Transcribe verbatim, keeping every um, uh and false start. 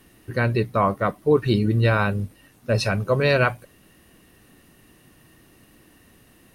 คือการติดต่อกับพูดผีวิญญาณ แต่ฉันก็ไม่ได้รับ